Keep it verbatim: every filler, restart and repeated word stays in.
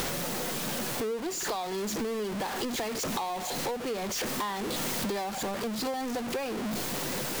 Lewis Collins mimicked the effects of opiates and therefore influenced the brain.